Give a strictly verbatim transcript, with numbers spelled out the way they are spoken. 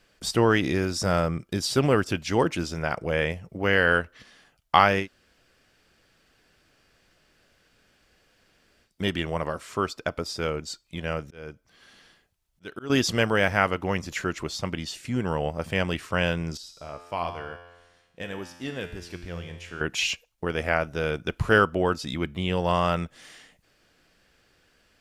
story is um, is similar to George's in that way, where I, maybe in one of our first episodes, you know, the the earliest memory I have of going to church was somebody's funeral, a family friend's uh, father, and it was in an Episcopalian church where they had the the prayer boards that you would kneel on.